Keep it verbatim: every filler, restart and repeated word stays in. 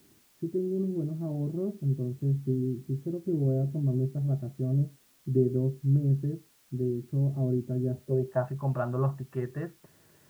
Sí tengo unos buenos ahorros, entonces sí, sí creo que voy a tomarme estas vacaciones de dos meses. De hecho, ahorita ya estoy casi comprando los tiquetes